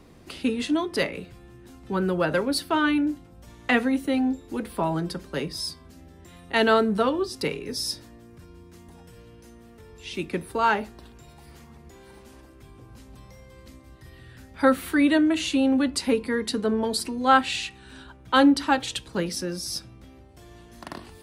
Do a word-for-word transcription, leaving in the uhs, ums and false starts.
occasional day, when the weather was fine, everything would fall into place. And on those days, she could fly. Her Freedom Machine would take her to the most lush, untouched places.